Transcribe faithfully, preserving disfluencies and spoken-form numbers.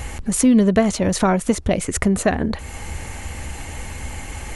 The sooner the better as far as this place is concerned.